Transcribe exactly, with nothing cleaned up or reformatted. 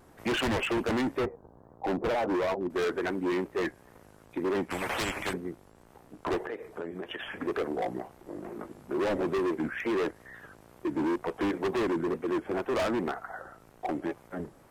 Io sono assolutamente contrario a un dell'ambiente che diventa una funzione protetta e inaccessibile per l'uomo. L'uomo deve riuscire e deve poter godere delle bellezze naturali, ma con